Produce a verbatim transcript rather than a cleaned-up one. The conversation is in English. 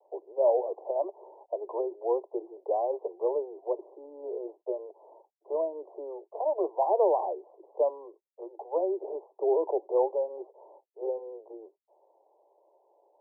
know of him and the great work that he does, and really what he has been doing to kind of revitalize some great historical buildings in the